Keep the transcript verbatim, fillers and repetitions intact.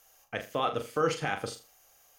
I thought the first half